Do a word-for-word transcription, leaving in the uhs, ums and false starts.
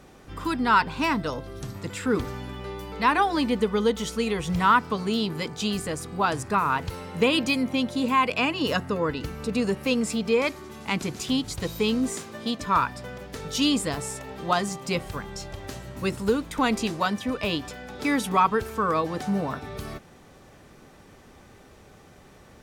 could not handle the truth. Not only did the religious leaders not believe that Jesus was God, they didn't think he had any authority to do the things he did and to teach the things he taught. Jesus was different. With Luke twenty, one through eight, here's Robert Furrow with more.